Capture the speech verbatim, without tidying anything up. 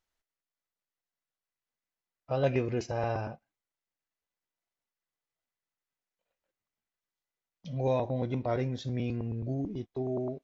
Oh, lagi berusaha. Gua aku nge-gym paling seminggu itu